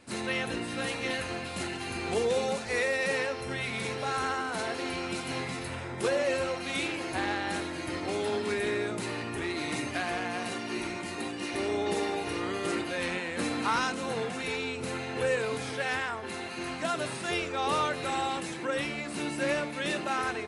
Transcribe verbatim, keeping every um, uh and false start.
Standing singing, oh, everybody will be happy, oh, will be happy over there. I know we will shout, gonna sing our God's praises, everybody.